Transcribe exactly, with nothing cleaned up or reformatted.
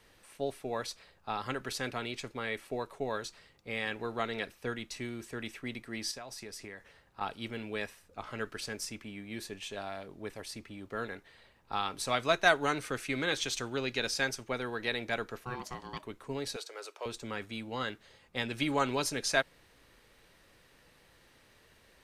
full force, uh, one hundred percent on each of my four cores, and we're running at thirty-two, thirty-three degrees Celsius here, uh, even with one hundred percent C P U usage uh, with our C P U burning. Um, so I've let that run for a few minutes just to really get a sense of whether we're getting better performance out of the liquid cooling system as opposed to my V one. And the V one wasn't accepted.